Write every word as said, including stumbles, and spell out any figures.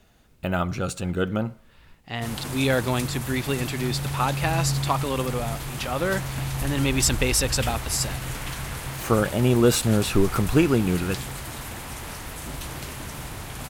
And I'm Justin Goodman. And we are going to briefly introduce the podcast, talk a little bit about each other, and then maybe some basics about the set. For any listeners who are completely new to the